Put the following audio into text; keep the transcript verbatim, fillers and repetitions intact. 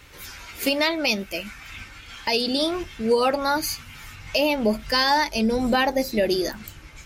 Finalmente, Aileen Wuornos es emboscada en un bar de Florida.